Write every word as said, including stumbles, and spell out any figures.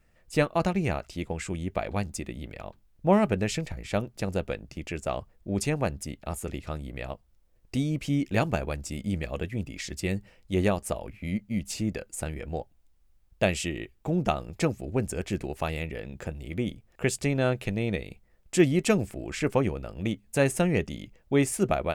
向澳大利亚提供数以百万剂的疫苗。墨尔本的生产商将在本地制造五千万剂阿斯利康疫苗，第一批两百万剂疫苗的运抵时间也要早于预期的三月末。但是，工党政府问责制度发言人肯尼利 （Christina Kenny） 质疑政府是否有能力在三月底为四百万